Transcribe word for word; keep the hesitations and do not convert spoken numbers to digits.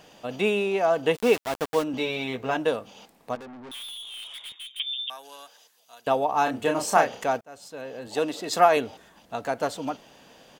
di uh, The Hague ataupun di Belanda pada bahawa uh, dakwaan genosid ke atas uh, Zionis Israel uh, ke atas umat